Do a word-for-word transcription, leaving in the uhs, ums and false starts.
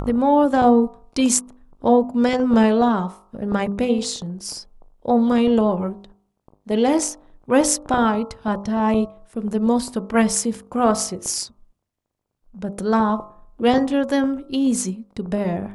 The more thou didst augment my love and my patience, O my Lord, the less respite had I from the most oppressive crosses. But love rendered them easy to bear.